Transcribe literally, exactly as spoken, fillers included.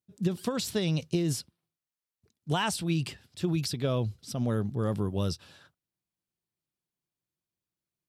the first thing is last week, two weeks ago, somewhere, wherever it was,